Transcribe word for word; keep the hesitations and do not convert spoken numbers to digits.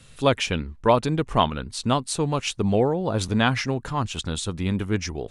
Flexion brought into prominence not so much the moral as the national consciousness of the individual.